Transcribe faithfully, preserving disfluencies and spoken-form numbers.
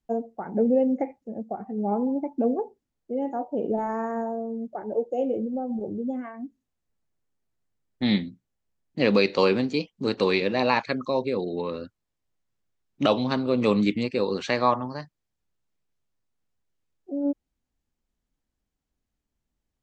ờ, quán đông lên cách quán thành ngon cách đúng á, cho nên tao thấy là quán là ok nếu như mà muốn đi nhà hàng. Ừ. Thế là buổi tối vẫn chứ buổi tối ở Đà Lạt hắn có kiểu ờ, đông hắn có nhộn nhịp như kiểu ở Sài Gòn không ta? Ừ,